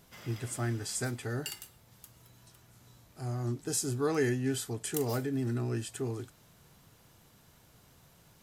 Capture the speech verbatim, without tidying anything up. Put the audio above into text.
Need to find the center. Um, this is really a useful tool. I didn't even know these tools